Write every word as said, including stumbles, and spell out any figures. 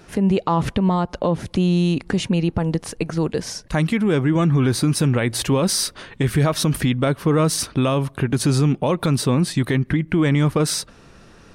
in the aftermath of the Kashmiri Pandits' exodus. Thank you to everyone who listens and writes to us. If you have some feedback for us, love, criticism or concerns, you can tweet to any of us